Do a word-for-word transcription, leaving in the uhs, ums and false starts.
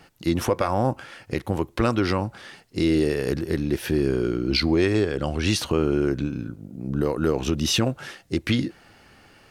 Et une fois par an, elle convoque plein de gens et elle, elle les fait jouer, elle enregistre leur, leurs auditions. Et puis,